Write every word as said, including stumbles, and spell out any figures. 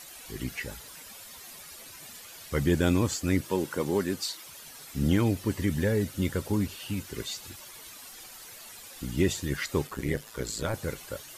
Ричард. Победоносный полководец не употребляет никакой хитрости. Если что крепко заперто,